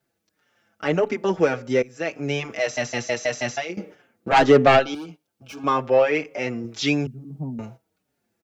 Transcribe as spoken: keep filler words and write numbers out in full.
I know people who have the exact name as Rajabali, Jumavoy, and Jing Jun Hong.